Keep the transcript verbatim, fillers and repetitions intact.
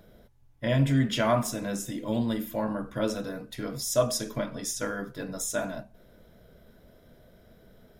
Andrew Johnson is the only former president to have subsequently served in the Senate.